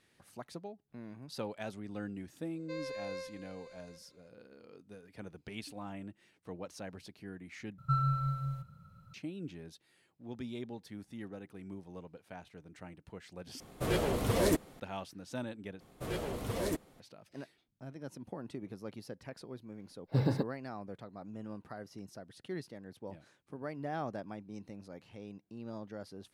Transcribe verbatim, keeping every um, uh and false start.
flexible. Mm-hmm. So as we learn new things, as you know, as uh, the kind of the baseline for what cybersecurity should changes, we'll be able to theoretically move a little bit faster than trying to push legislation the House and the Senate and get it stuff. And I think that's important too, because like you said, tech's always moving so quick. So right now they're talking about minimum privacy and cybersecurity standards. Well, yeah. for right now, that might mean things like, hey, email addresses